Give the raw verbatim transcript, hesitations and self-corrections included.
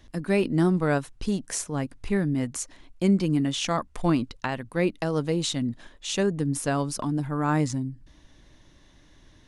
A great number of peaks like pyramids, ending in a sharp point at a great elevation, showed themselves on the horizon.